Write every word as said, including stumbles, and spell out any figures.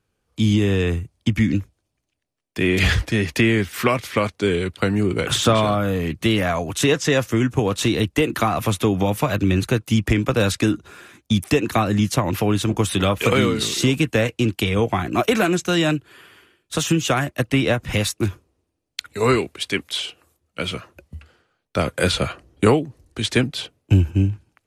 i, øh, i byen. Det, det, det er et flot, flot øh, præmieudvalg. Så øh, det er jo til at, til at føle på, og til at i den grad forstå, hvorfor at mennesker, de pimper deres skid i den grad i Litauen, for ligesom at gå stille op. Fordi jo, jo, jo. Sikke da en gaveregn. Og et eller andet sted, Jan, så synes jeg, at det er passende. Jo, jo, bestemt. Altså, der, altså, jo, bestemt. Mm-hmm.